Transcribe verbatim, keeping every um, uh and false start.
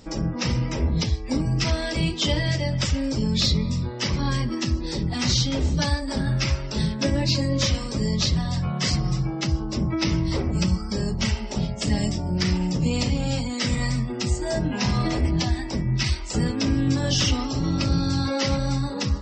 如果你觉得自由是快乐，还是烦了热成就的场所，又何必在乎别人怎么看怎么说。